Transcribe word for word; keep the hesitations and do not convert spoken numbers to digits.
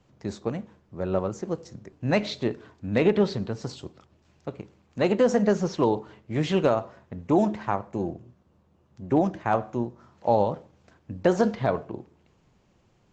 తీసుకొని వెళ్ళవలసి వచ్చింది. నెక్స్ట్ నెగటివ్ సెంటెన్సెస్ చూద్దాం. ఓకే, నెగటివ్ సెంటెన్సెస్లో యూజువల్గా don't have to, don't have to or doesn't have to